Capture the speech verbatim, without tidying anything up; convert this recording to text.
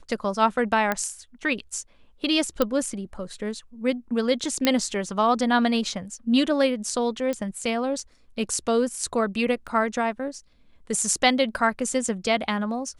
spectacles offered by our streets, hideous publicity posters, rid- religious ministers of all denominations, mutilated soldiers and sailors, exposed scorbutic car drivers, the suspended carcasses of dead animals,